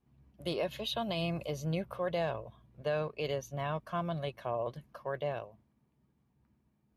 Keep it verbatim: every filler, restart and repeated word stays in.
The official name is New Cordell, though it is now commonly called Cordell.